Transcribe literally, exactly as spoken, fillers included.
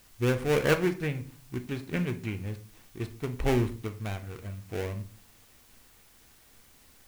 Therefore, everything which is in a genus is composed of matter and form.